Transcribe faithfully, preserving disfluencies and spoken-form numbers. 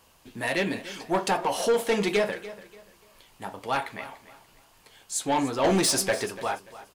met him and worked out the whole thing together. Now the blackmail. Swan was only suspected of blackmail.